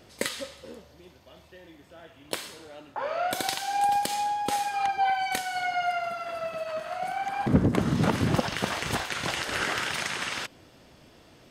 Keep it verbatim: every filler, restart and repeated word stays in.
means if I'm standing beside you, you turn around and do